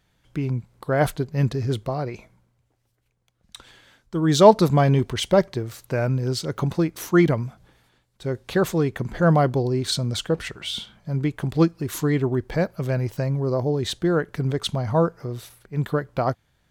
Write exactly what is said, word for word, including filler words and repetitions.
being grafted into his body. The result of my new perspective, then, is a complete freedom to carefully compare my beliefs and the Scriptures, and be completely free to repent of anything where the Holy Spirit convicts my heart of incorrect doctrine.